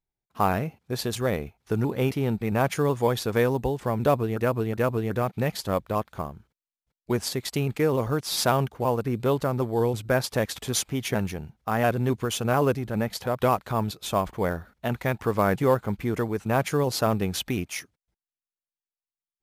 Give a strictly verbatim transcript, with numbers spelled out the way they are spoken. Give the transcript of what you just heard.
Hi, this is Ray, the new A T and T natural voice available from w w w dot nexthub dot com. With sixteen kilohertz sound quality built on the world's best text-to-speech engine, I add a new personality to nexthub dot com's software, and can provide your computer with natural-sounding speech.